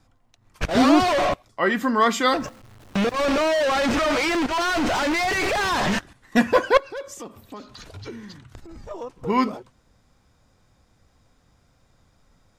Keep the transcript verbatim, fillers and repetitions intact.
Hello? Are you from Russia? No, no, I'm from England, America! So fuck. Who?